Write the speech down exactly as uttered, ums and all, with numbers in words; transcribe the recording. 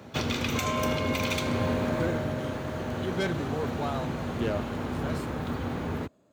You better be worthwhile. Yeah. That's